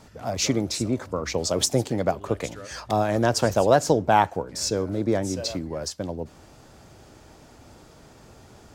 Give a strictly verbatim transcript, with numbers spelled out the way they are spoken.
uh, shooting T V commercials, I was thinking about cooking. Uh, and that's why I thought, well, that's a little backwards. So maybe I need to uh, spend a little